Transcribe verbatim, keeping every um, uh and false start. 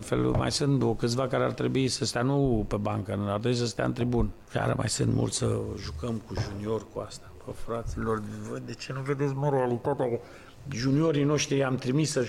Felul mai sunt câțiva care ar trebui să stea nu pe bancă, ar trebui să stea în tribun. Chiar mai sunt mulți să jucăm cu junior cu asta. Bă, fraților, de ce nu vedeți, mă, realitatea? Juniorii noștri i-am trimis să